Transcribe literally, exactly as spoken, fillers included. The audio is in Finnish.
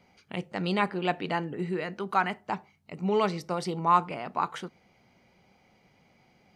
Että minä kyllä pidän lyhyen tukan, että, että mulla on siis tosi magea paksu.